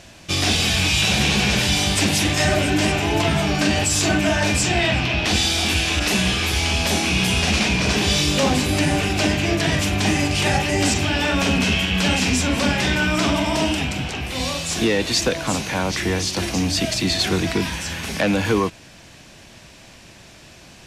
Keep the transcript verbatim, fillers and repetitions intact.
Yeah, just that kind of power trio stuff from the sixties is really good. And the Who are